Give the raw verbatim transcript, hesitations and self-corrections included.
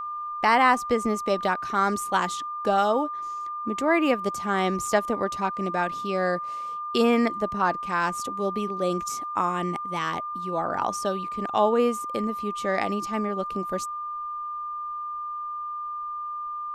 badassbusinessbabe.com slash go. Majority of the time, stuff that we're talking about here in the podcast will be linked on that U R L. So you can always, in the future, anytime you're looking for